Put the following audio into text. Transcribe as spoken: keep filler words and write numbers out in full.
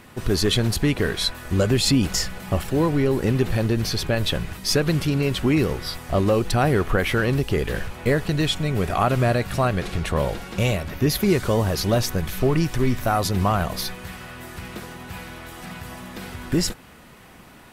Position speakers, leather seats, a four-wheel independent suspension, seventeen inch wheels, a low tire pressure indicator, air conditioning with automatic climate control, and this vehicle has less than forty-three thousand miles. This